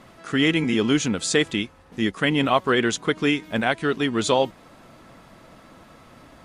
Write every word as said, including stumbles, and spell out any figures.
Creating the illusion of safety, the Ukrainian operators quickly and accurately resolved